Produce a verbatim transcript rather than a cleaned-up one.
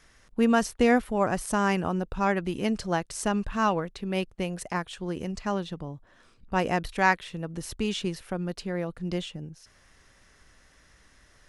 We must therefore assign on the part of the intellect some power to make things actually intelligible, by abstraction of the species from material conditions.